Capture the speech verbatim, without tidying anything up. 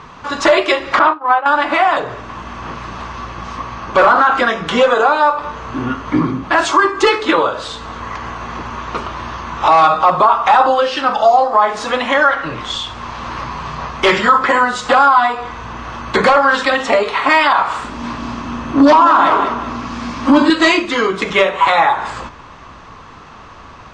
to take it, come right on ahead. But I'm not going to give it up. That's ridiculous. Uh, about abolition of all rights of inheritance. If your parents die, the government is going to take half. Why? What did they do to get half?